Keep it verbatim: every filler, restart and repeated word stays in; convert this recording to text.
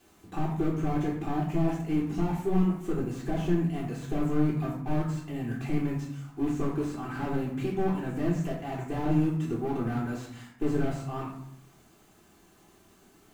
Popular Project Podcast, a platform for the discussion and discovery of arts and entertainment. We focus on highlighting people and events that add value to the world around us. Visit us on